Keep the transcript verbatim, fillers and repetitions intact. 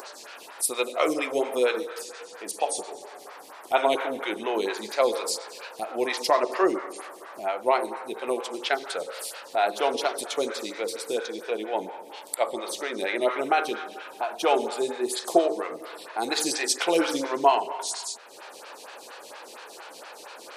so that only one verdict is possible. And like all good lawyers, he tells us uh, what he's trying to prove, uh, right in the penultimate chapter, uh, John chapter twenty, verses thirty to thirty-one, up on the screen there. You know, I can imagine uh, John's in this courtroom, and this is his closing remarks.